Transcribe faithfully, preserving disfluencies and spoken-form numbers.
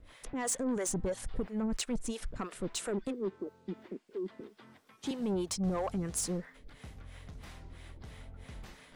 As Elizabeth could not receive comfort from Imogen's expectations, she made no answer.